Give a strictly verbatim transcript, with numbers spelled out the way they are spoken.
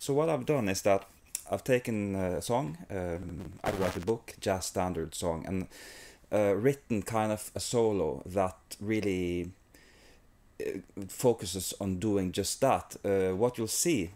So what I've done is that I've taken a song, um, I wrote a book, jazz standard song, and uh, written kind of a solo that really focuses on doing just that. Uh, what you'll see